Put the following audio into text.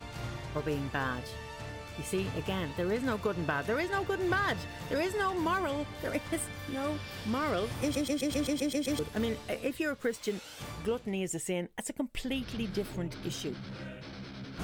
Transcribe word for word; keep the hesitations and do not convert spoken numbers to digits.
or being bad. You see, again, there is no good and bad. There is no good and bad. There is no moral. There is no moral. I mean, if you're a Christian, gluttony is a sin. That's a completely different issue.